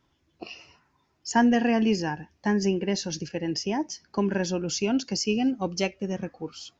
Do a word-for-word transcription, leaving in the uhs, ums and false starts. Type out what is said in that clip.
S'han de realitzar tant ingressos diferenciats com resolucions que siguen objecte de recurs.